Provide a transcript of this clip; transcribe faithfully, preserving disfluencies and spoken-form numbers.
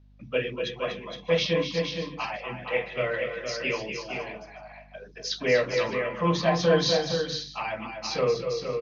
but it was quite efficient uh, in particular it scaled uh, the square of the number of processors. Um, so, so